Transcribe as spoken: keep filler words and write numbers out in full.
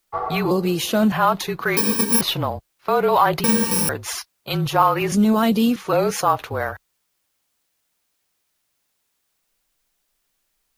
You will be shown how to create additional photo I D cards in Jolly's new I D Flow software.